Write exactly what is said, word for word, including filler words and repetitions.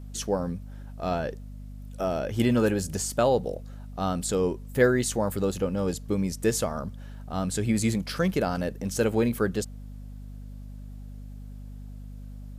Swarm, uh, uh, he didn't know that it was dispellable. Um, so Fairy Swarm, for those who don't know, is Bumi's disarm. Um, so he was using Trinket on it instead of waiting for a dis